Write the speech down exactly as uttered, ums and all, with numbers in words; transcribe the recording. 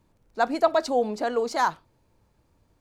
แล้วพี่ต้องประชุมเชิญรู้ใช่